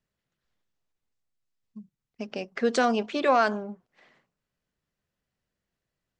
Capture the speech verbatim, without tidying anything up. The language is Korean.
되게 교정이 필요한